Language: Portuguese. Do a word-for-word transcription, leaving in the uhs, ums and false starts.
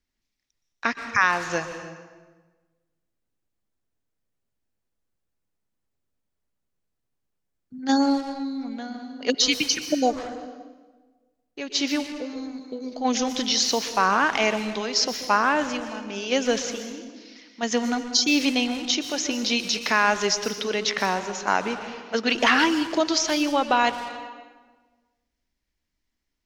A casa. Não, não. Eu tive, tipo, eu tive um, um um conjunto de sofá, eram dois sofás e uma mesa, assim, mas eu não tive nenhum tipo, assim, de, de casa, estrutura de casa, sabe? Mas, guri... Ai, e quando saiu a Barbie?